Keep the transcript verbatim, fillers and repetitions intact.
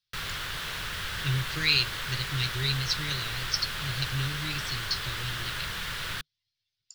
I'm afraid that if my dream is realized, I'll have no reason to go on living.